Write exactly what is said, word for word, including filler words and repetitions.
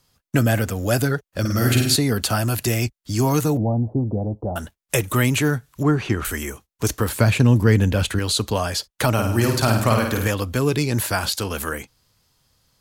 No matter the weather, emergency, or time of day, you're the ones who get it done. At Grainger, we're here for you with professional-grade industrial supplies. Count on real-time product availability and fast delivery.